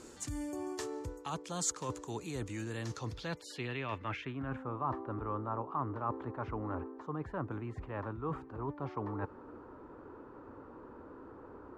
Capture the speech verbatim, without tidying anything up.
Atlas Copco erbjuder en komplett serie av maskiner för vattenbrunnar och andra applikationer som exempelvis kräver luftrotationer.